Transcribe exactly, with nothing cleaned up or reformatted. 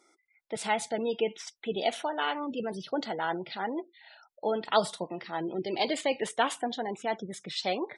Das heißt, bei mir gibt es P D F-Vorlagen, die man sich runterladen kann und ausdrucken kann. Und im Endeffekt ist das dann schon ein fertiges Geschenk.